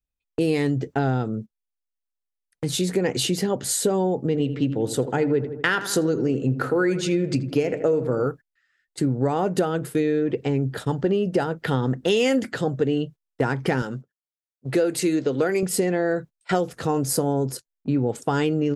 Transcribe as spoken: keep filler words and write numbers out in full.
And, um, and she's going to, she's helped so many people. So I would absolutely encourage you to get over to raw dog food and company dot com and company dot com. Go to the Learning Center, health consults. You will find